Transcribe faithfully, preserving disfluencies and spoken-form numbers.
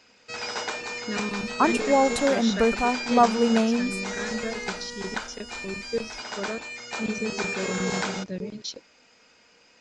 No, aren't Walter and Bertha lovely names?